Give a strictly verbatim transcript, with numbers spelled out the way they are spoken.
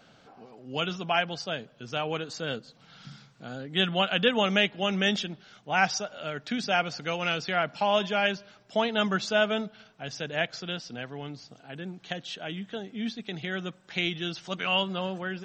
What does the Bible say? Is that what it says? Uh, again, one, I did want to make one mention last or two Sabbaths ago when I was here. I apologize. Point number seven, I said Exodus, and everyone's. I didn't catch. I you can, usually can hear the pages flipping. Oh no, where's